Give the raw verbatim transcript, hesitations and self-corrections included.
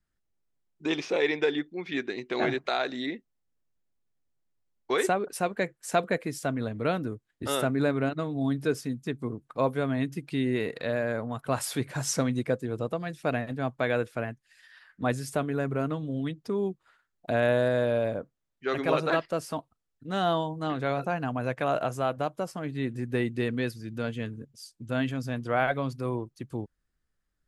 deles saírem dali com vida. Então É. ele tá ali. Oi? Sabe, sabe o que, é- sabe o que é que isso está me lembrando? Isso está Ah, me lembrando muito, assim, tipo, obviamente que é uma classificação indicativa totalmente diferente, uma pegada diferente, mas isso está me lembrando muito é, Jogos aquelas Mortais? adaptações. Não, não, já atrás não, mas aquelas as adaptações de de D e D mesmo, de Dungeons, Dungeons and Dragons, do tipo.